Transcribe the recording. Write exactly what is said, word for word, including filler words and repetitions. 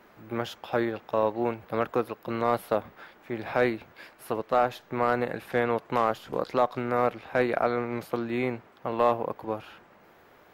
دمشق حي القابون. تمركز القناصة في الحي سبعة عشر ثمانية ألفين واثناعش، وإطلاق النار الحي على المصلين. الله أكبر.